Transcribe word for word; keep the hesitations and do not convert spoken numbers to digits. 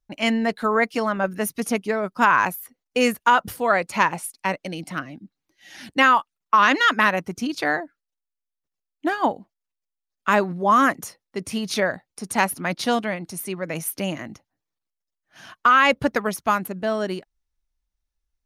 in the curriculum of this particular class is up for a test at any time. Now, I'm not mad at the teacher. No, I want the teacher to test my children to see where they stand. I put the responsibility